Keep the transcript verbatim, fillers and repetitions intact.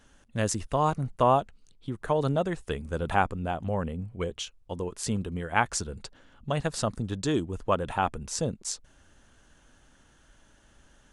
And as he thought and thought, he recalled another thing that had happened that morning, which, although it seemed a mere accident, might have something to do with what had happened since.